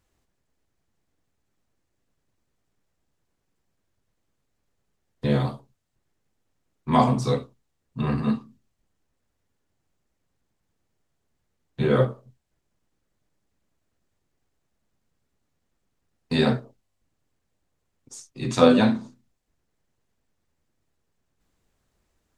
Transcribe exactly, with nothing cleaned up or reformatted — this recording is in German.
Ja, machen sie. Mhm. Ja, ja. Italien.